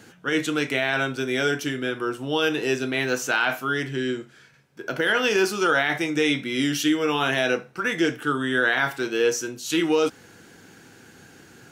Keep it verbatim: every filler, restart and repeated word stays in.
Rachel McAdams and the other two members. One is Amanda Seyfried, who apparently this was her acting debut. She went on and had a pretty good career after this, and she was